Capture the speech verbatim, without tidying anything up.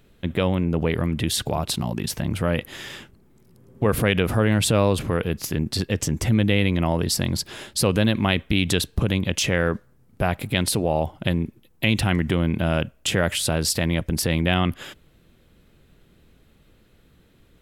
go in the weight room and do squats and all these things, right? We're afraid of hurting ourselves, where it's it's intimidating and all these things. So then it might be just putting a chair back against the wall. And anytime you're doing uh, chair exercises, standing up and sitting down,